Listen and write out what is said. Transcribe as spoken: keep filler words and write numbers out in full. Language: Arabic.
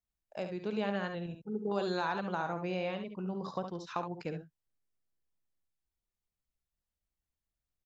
آه، بيدل يعني عن ال- كل دول العالم العربية، يعني كلهم اخوات واصحاب وكده.